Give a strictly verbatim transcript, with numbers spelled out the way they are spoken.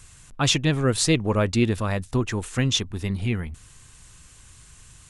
I should never have said what I did if I had thought your friendship within hearing.